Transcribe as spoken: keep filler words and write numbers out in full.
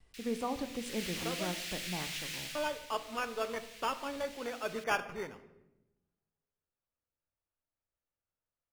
The result of this interview was but natural. मलाई अपमान गर्ने तपाईलाई कुनै अधिकार थिएन.